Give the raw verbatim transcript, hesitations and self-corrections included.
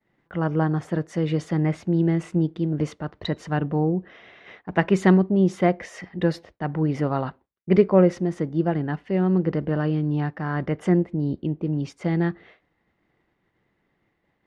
Kladla na srdce, že se nesmíme s nikým vyspat před svatbou a taky samotný sex dost tabuizovala. Kdykoliv jsme se dívali na film, kde byla jen nějaká decentní intimní scéna,